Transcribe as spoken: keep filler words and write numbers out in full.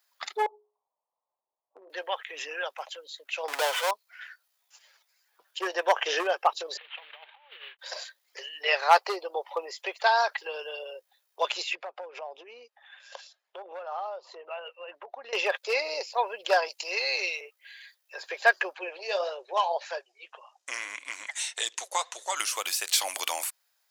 Une déboire que j'ai eue à partir de cette chambre d'enfant. Une déboire que j'ai eue à partir de cette chambre d'enfant. Les ratés de mon premier spectacle, le, moi qui suis papa aujourd'hui. Donc voilà, c'est avec beaucoup de légèreté, sans vulgarité, et un spectacle que vous pouvez venir voir en famille, quoi. Mmh, mmh. Et pourquoi, pourquoi le choix de cette chambre d'enfant ?